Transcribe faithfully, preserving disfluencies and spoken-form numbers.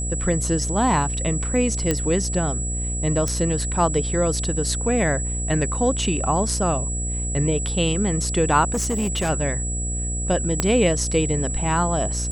The princes laughed and praised his wisdom, and Alcinous called the heroes to the square, and the Colchi also, and they came and stood opposite each other. But Medea stayed in the palace.